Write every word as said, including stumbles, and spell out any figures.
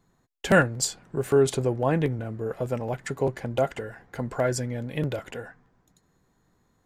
Turns refers to the winding number of an electrical conductor comprising an inductor.